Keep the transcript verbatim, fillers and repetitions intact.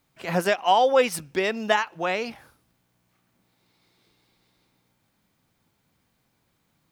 Has it always been that way?